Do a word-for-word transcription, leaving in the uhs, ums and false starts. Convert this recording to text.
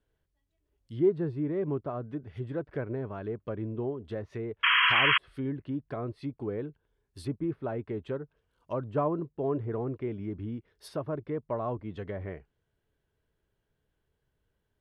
یہ جزیرے متعدد ہجرت کرنے والے پرندوں جیسے ہارسفیلڈ کی کانسی کوئل، زپی فلائی کیچر اور جاون پونڈ ہیرون کے لیے بھی سفر کے پڑاؤ کی جگہ ہیں۔